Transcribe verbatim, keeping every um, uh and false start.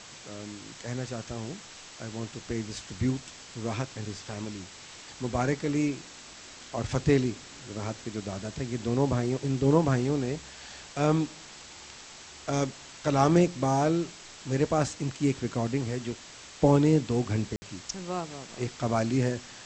कहना चाहता हूँ, आई वॉन्ट टू पे दिस ट्रिब्यूट टू राहत एंड हिज फैमिली। मुबारक अली और फ़तेह अली राहत के जो दादा थे, ये दोनों भाइयों इन दोनों भाइयों ने um, uh, कलाम इकबाल, मेरे पास इनकी एक रिकॉर्डिंग है जो पौने दो घंटे की, वाह वाह, एक कवाली है